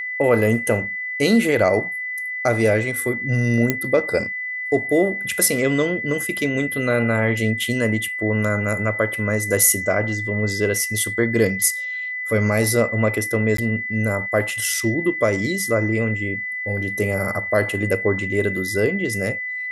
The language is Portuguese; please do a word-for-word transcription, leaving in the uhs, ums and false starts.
Olha, então, em geral, a viagem foi muito bacana. O povo, tipo assim, eu não, não fiquei muito na, na Argentina ali, tipo, na, na, na parte mais das cidades, vamos dizer assim, super grandes. Foi mais a- uma questão mesmo na parte do sul do país, ali onde, onde tem a, a parte ali da Cordilheira dos Andes, né?